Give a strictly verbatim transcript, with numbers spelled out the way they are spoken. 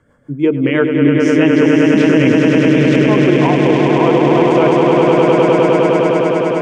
The American Essential